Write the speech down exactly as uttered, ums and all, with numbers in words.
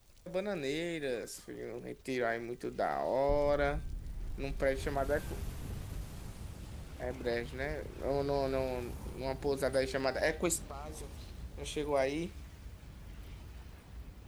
Bananeiras, foi um retiro aí muito da hora. Num prédio chamado Eco... É Brejo, né? Ou no, no, numa pousada aí chamada Ecoespaço. Não chegou aí?